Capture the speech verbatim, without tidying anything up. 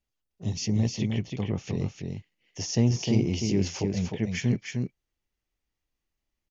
In symmetric cryptography, the same key is used for encryption